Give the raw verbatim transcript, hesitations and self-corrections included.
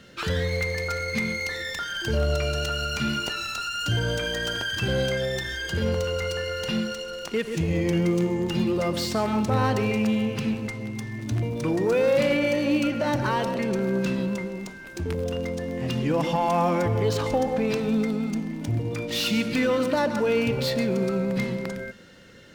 If you love somebody the way that I do, and your heart is hoping she feels that way too,